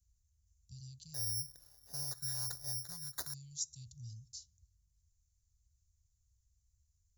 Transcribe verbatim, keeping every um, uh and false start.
But again, he made a very clear statement.